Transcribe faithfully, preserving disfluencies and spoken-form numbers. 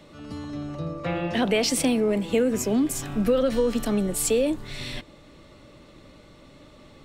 Radijsjes zijn gewoon heel gezond, boordevol vitamine C.